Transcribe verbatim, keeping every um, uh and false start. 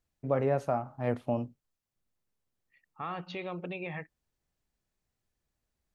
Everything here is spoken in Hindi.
बढ़िया सा हेडफोन। हाँ, अच्छी कंपनी के हेड